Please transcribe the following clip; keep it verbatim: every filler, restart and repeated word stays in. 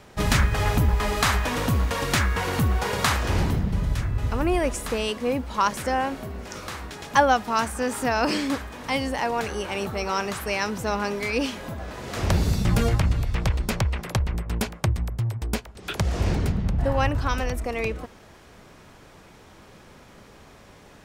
I want to eat like steak, maybe pasta. I love pasta, so I just, I want to eat anything, honestly. I'm so hungry. The one comment that's gonna replace